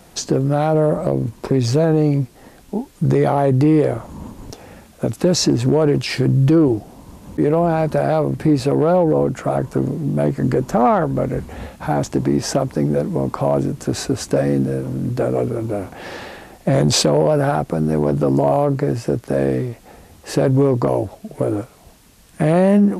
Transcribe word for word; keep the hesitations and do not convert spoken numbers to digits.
It's a matter of presenting the idea that this is what it should do. You don't have to have a piece of railroad track to make a guitar, but it has to be something that will cause it to sustain and da da da da. And so what happened with the log is that they said, we'll go with it. And